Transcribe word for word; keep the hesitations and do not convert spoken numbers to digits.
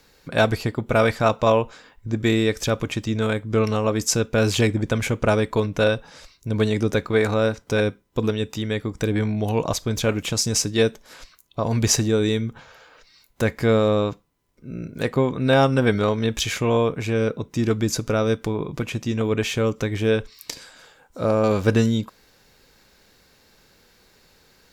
Já bych jako právě chápal, kdyby, jak třeba Pochettino, jak byl na lavice P S G, kdyby tam šel právě Conte, nebo někdo takovejhle, to je podle mě tým, jako který by mu mohl aspoň třeba dočasně sedět a on by seděl jim, tak jako ne, já nevím, jo, mně přišlo, že od té doby, co právě po, Pochettino odešel, takže uh, vedení